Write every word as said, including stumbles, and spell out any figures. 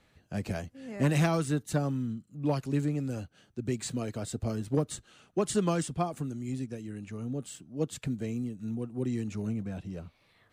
Okay. Yeah. And how is it um, like living in the, the big smoke, I suppose? What's what's the most, apart from the music that you're enjoying, what's what's convenient and what, what are you enjoying about here?